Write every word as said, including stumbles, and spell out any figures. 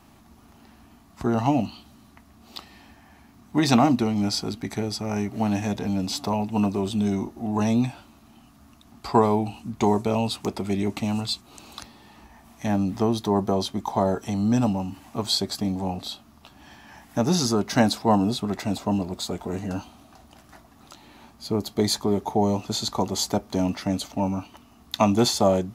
for your home. The reason I'm doing this is because I went ahead and installed one of those new Ring Pro doorbells with the video cameras, and those doorbells require a minimum of sixteen volts. Now this is a transformer. This is what a transformer looks like right here. So it's basically a coil. This is called a step down transformer. On this side